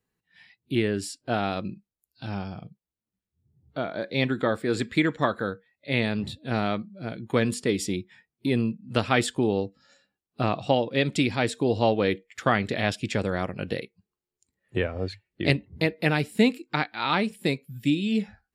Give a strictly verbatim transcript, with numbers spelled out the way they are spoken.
is um, uh, uh, Andrew Garfield, is Peter Parker and uh, uh, Gwen Stacy in the high school uh, hall, empty high school hallway, trying to ask each other out on a date. Yeah, that's cute. And and and I think I I think the